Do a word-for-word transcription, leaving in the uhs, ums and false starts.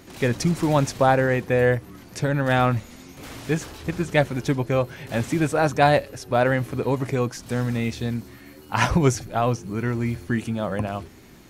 Get a two for one splatter right there. Turn around. This hit this guy for the triple kill, and see this last guy splattering for the overkill extermination. I was I was literally freaking out right now.